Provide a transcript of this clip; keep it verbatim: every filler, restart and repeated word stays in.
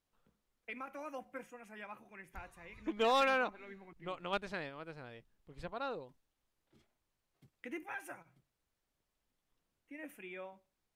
He matado a dos personas allá abajo con esta hacha, eh. No, no, no. No, no, no mates a nadie, no mates a nadie. ¿Por qué se ha parado? ¿Qué te pasa? ¿Tienes frío?